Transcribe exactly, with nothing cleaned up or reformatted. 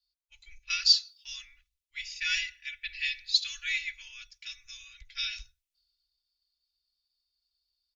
O gwmpas hon, weithiau erbyn hyn stori ei fod ganddo yn cael.